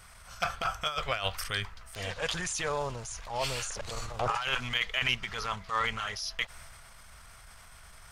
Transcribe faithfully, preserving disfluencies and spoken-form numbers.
Well, three, four. At least you're honest. Honest. I, I didn't make any because I'm very nice.